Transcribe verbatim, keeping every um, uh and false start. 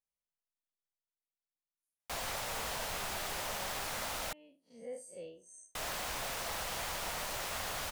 dezesseis.